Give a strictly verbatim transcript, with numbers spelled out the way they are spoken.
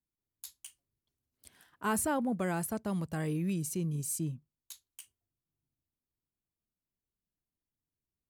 asaa mụbara asatọ mụtara iri ise na isii.